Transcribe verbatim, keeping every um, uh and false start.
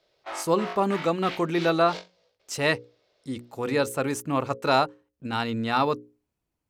ಸ್ವಲ್ಪನೂ ಗಮ್ನ ಕೊಡ್ಲಿಲ್ಲಲ! ಛೇ, ಈ ಕೊರಿಯರ್ ಸರ್ವಿಸ್ನೋರ್ ಹತ್ರ ನಾನಿನ್ಯಾವತ್